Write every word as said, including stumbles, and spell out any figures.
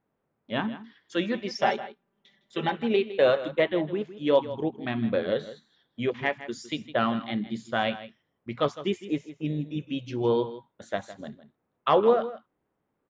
Yeah. So you decide. So nanti later, together with your group members, you have to sit down and decide because this is individual assessment. Our